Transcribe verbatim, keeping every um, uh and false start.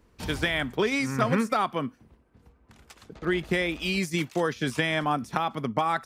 Shazam, please. Mm-hmm. Someone stop him. three K easy for Shazam on top of the box.